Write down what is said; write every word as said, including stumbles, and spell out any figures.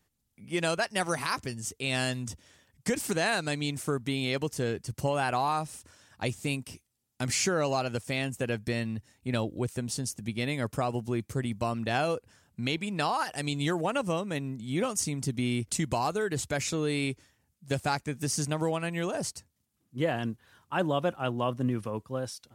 you know, that never happens. And good for them. I mean, for being able to to pull that off. I think, I'm sure a lot of the fans that have been, you know, with them since the beginning are probably pretty bummed out. Maybe not. I mean, you're one of them, and you don't seem to be too bothered, especially the fact that this is number one on your list. Yeah, and I love it. I love the new vocalist.